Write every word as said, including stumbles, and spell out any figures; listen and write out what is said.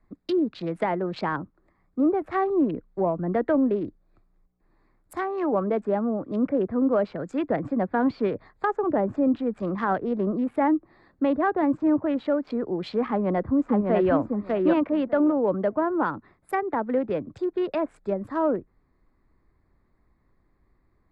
一直在路上。您的参与，我们的动力。参与我们的节目，您可以通过手机短信的方式发送短信至井号一零一三，每条短信会收取五十韩元的通信费用。你也可以登录我们的官网三 w 点 t b s 点 c o